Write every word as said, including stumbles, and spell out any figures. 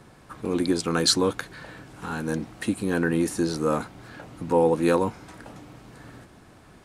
Really gives it a nice look. Uh, and then peeking underneath is the, the ball of yellow.